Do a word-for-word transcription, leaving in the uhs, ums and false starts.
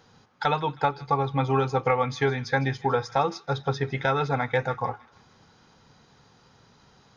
Cal adoptar totes les mesures de prevenció d'incendis forestals especificades en aquest acord.